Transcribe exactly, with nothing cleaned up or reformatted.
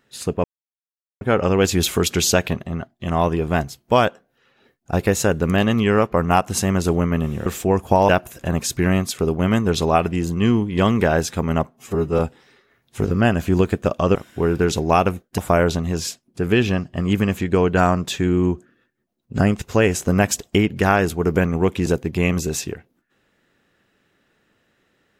slip up workout. Otherwise, he was first or second in, in all the events. But like I said, the men in Europe are not the same as the women in Europe. For quality, depth, and experience for the women, there's a lot of these new young guys coming up for the for the men. If you look at the other, where there's a lot of defiers in his division, and even if you go down to ninth place, the next eight guys would have been rookies at the games this year.